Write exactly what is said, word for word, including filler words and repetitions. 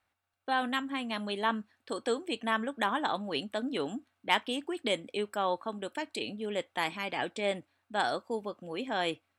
Vào năm hai nghìn không trăm mười lăm, Thủ tướng Việt Nam lúc đó là ông Nguyễn Tấn Dũng đã ký quyết định yêu cầu không được phát triển du lịch tại hai đảo trên và ở khu vực Mũi Hời,